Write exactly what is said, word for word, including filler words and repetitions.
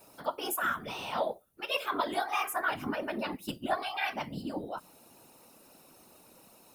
ก็ปีสามแล้วไม่ได้ทำมาเรื่องแรกซะหน่อยทำไมมันยังผิดเรื่องง่ายๆแบบนี้อยู่อะ